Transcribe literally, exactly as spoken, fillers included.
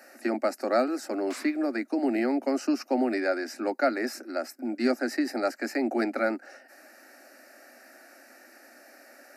La acción pastoral son un signo de comunión con sus comunidades locales, las diócesis en las que se encuentran